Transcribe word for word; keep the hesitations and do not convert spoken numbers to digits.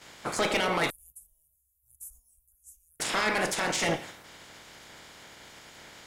clicking on my time and attention.